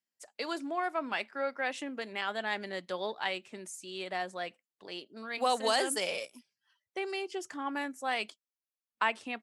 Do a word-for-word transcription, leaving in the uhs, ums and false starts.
it was more of a microaggression, but now that I'm an adult, I can see it as like blatant racism. What was it? They made just comments like, I can't